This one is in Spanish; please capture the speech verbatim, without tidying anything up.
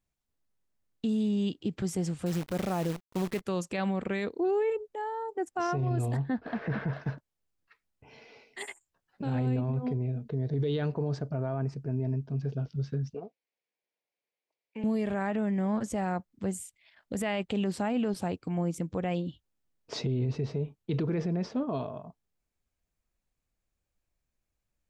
Y, y pues eso fue súper raro, como que todos quedamos re, uy, no, nos Sí, vamos. no. Ay, Ay, no, qué no. miedo, qué miedo. Y veían cómo se apagaban y se prendían entonces las luces, ¿no? Muy raro, ¿no? O sea, pues, o sea, de que los hay, los hay, como dicen por ahí. Sí, sí, sí. ¿Y tú crees en eso? o-